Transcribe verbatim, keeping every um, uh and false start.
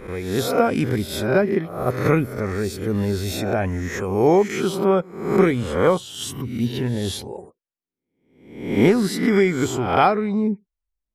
Повеста и председатель, открыв торжественное заседание ученого общества, произнес вступительное слово. «Милостивые государыни,